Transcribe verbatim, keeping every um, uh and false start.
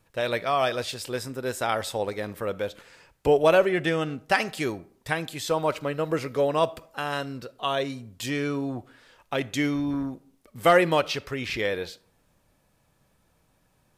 They're like, all right, let's just listen to this arsehole again for a bit. But whatever you're doing, thank you. Thank you so much. My numbers are going up, and I do, I do very much appreciate it.